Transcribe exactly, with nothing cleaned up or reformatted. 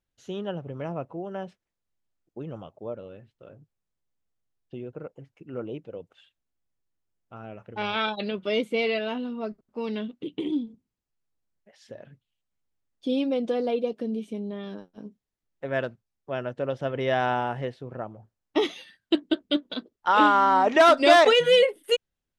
vaccina, las primeras vacunas. Uy, no me acuerdo de esto, ¿eh? Sí, yo creo, es que lo leí, pero pues, ah, las primeras Ah, no puede ser, eran las vacunas. puede ser. ¿Quién inventó el aire acondicionado? A ver, bueno, esto lo sabría Jesús Ramos. Ah, no, No ¿qué? puede ser.